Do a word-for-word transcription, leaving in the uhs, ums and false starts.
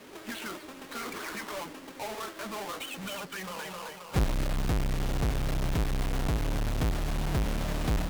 You shoot, two, you go, over and over, nothing, nothing, nothing.